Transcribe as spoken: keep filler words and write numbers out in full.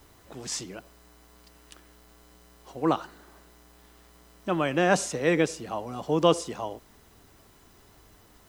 故事啦，好難，因為咧一寫嘅時候啦，好多時候